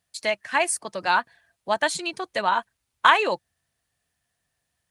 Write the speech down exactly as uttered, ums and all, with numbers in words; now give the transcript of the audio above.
して返すことが私にとっては愛を